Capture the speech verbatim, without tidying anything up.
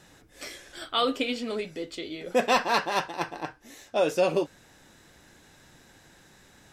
I'll occasionally bitch at you. Oh, so...